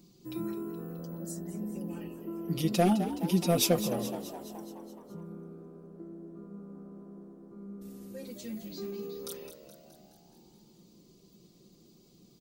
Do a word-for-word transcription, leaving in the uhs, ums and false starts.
Gita, Gita Chakra. Where did you and Gita meet?